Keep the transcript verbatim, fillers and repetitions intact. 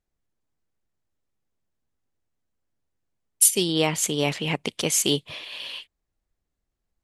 Sí, así es, fíjate que sí.